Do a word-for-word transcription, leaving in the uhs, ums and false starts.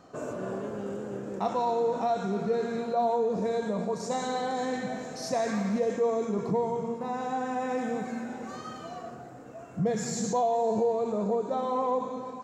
موعد الله الحسين سيد الكونين مصباح الهدى